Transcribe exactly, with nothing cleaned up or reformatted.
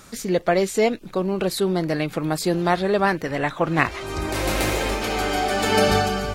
Si le parece, con un resumen de la información más relevante de la jornada.